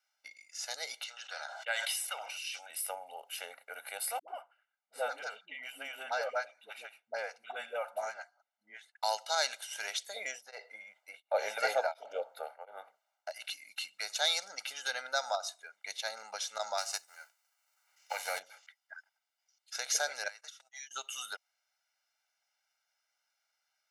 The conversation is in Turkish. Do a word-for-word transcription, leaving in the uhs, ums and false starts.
sene ikinci dönem. Ya ikisi de ucuz şimdi İstanbul'u şeye göre kıyasla ama sen diyorsun ki yüzde yüz elli dört. Şey, evet. yüzde elli dört. Aynen. altı aylık süreçte yüzde elli beş yaptı. Aynen. İki, iki, geçen yılın ikinci döneminden bahsediyorum. Geçen yılın başından bahsetmiyorum. Acayip. seksen liraydı, şimdi yüz otuz lira.